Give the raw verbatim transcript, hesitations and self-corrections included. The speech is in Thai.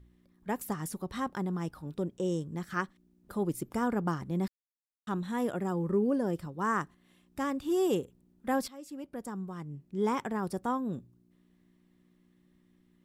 รักษาสุขภาพอนามัยของตนเองนะคะโควิด สิบเก้า ระบาดเนี่ยนะทำให้เรารู้เลยค่ะว่าการที่เราใช้ชีวิตประจำวันและเราจะต้อง